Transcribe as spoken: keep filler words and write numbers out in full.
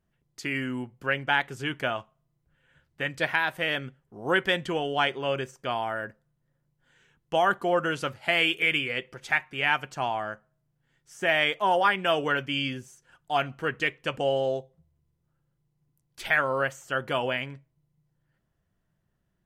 to bring back Zuko, then to have him rip into a White Lotus guard, bark orders of, hey, idiot, protect the Avatar, say, oh, I know where these unpredictable terrorists are going,